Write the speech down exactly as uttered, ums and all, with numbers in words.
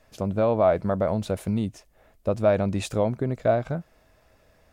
Als het wel waait, maar bij ons even niet, dat wij dan die stroom kunnen krijgen.